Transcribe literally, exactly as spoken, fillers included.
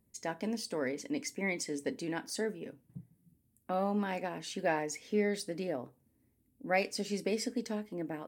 stuck in the stories and experiences that do not serve you. Oh my gosh, you guys, here's the deal. Right? So she's basically talking about